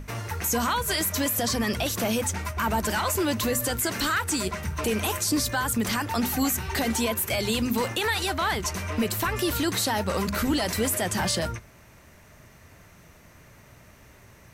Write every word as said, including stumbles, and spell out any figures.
Zu Hause ist Twister schon ein echter Hit, aber draußen wird Twister zur Party. Den Actionspaß mit Hand und Fuß könnt ihr jetzt erleben, wo immer ihr wollt. Mit funky Flugscheibe und cooler Twister-Tasche.